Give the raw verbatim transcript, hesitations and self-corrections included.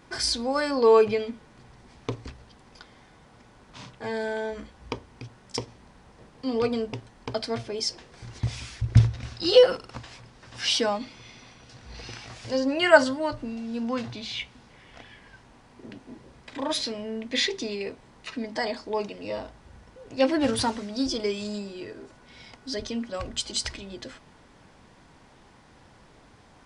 свой логин. Э, ну, логин от Warface. И все. Не развод, не бойтесь. Просто напишите в комментариях логин. Я, я выберу сам победителя и закину туда четыреста кредитов.